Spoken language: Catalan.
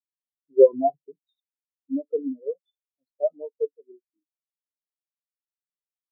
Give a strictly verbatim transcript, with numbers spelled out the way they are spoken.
zoomòrfics no caminadors està molt poc evolucionat.